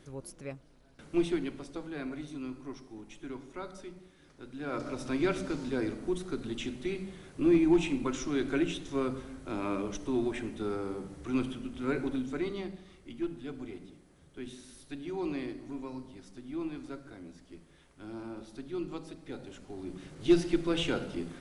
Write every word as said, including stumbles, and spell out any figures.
производстве. Мы сегодня поставляем резиновую крошку четырех фракций для Красноярска, для Иркутска, для Читы, ну и очень большое количество, что, в общем-то, приносит удовлетворение, идет для Бурятии. То есть стадионы в Иволге, стадионы в Закаменске, стадион двадцать пятой школы, детские площадки.